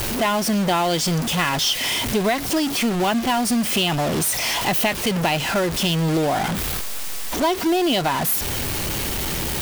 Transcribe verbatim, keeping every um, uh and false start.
thousand dollars in cash directly to one thousand families affected by Hurricane Laura. Like many of us,